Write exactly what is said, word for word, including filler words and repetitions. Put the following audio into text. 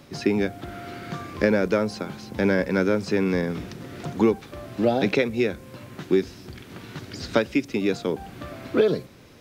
singer, and a dancer, and a, and a dancing um, group. Right. I came here with five, fifteen years old. Really?